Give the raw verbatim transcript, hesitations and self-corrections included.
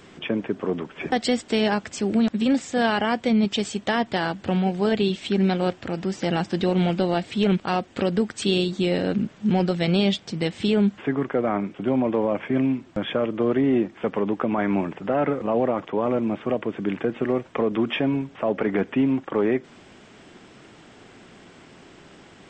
centri producție. Aceste acțiuni vin să arate necesitatea promovării filmelor produse la Studioul Moldova Film, a producției moldovenești de film? Sigur că da. Studioul Moldova Film și-ar dori să producă mai mult, dar la ora actuală, în măsura posibilităților, producem sau pregătim proiecte